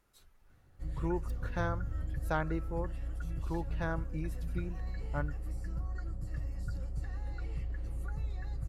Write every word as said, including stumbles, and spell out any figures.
Crookham, Sandyford, Crookham Eastfield, and